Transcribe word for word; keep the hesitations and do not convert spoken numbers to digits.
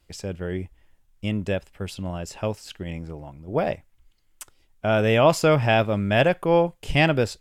I said, very in-depth personalized health screenings along the way. Uh, they also have a medical cannabis